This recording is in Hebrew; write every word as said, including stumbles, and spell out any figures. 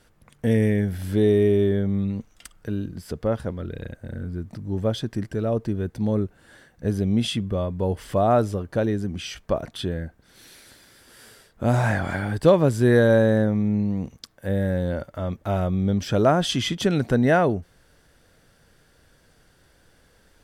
ולספר לכם על איזו תגובה שטלטלה אותי, ואתמול איזה מישהי בהופעה זרקה לי איזה משפט ש... טוב, אז הממשלה השישית של נתניהו,